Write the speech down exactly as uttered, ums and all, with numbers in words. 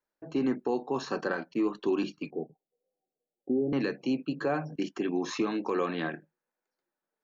Tiene pocos atractivos turísticos, tiene la típica distribución colonial.